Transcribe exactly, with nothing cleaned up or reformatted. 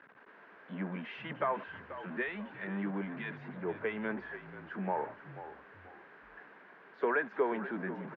You will ship out today and you will get your payment tomorrow. So let's go into the details.